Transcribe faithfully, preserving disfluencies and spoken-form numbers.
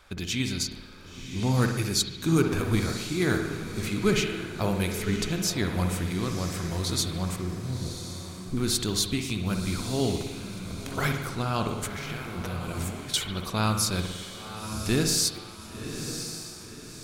said to Jesus, "Lord, it is good that we are here. If you wish, I will make three tents here, one for you and one for Moses and one for Aaron." He was still speaking when, behold, a bright cloud overshadowed them, and a voice from the cloud said, "This